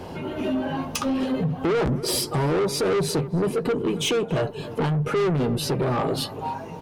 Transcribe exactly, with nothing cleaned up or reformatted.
Blunts are also significantly cheaper than premium cigars.